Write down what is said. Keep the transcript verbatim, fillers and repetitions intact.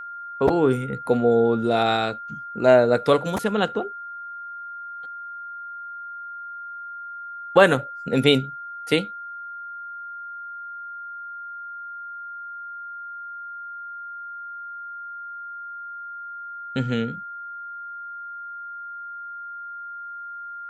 Uy, como la, la, la actual, ¿cómo se llama la actual? Bueno, en fin, ¿sí? Ujú.